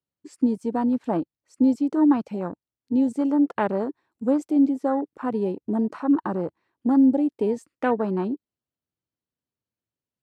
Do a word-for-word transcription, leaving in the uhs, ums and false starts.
स्निजिबानिफ्राय स्निजिद' मायथाइयाव निउजिलेन्ड आरो वेस्ट इन्दिजआव फारियै मोनथाम आरो मोनब्रै टेस्ट दावबायनाय